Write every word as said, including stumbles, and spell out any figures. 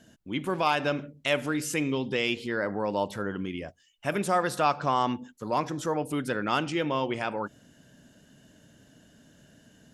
We provide them every single day here at World Alternative Media. heavens harvest dot com for long-term storable foods that are non G M O. We have organic